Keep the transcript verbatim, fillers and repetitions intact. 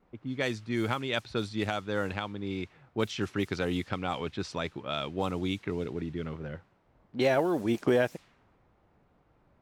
you guys do, how many episodes do you have there, and how many, what's your frequency? Are you coming out with just like uh, one a week, or what, what are you doing over there? Yeah, we're weekly, I think.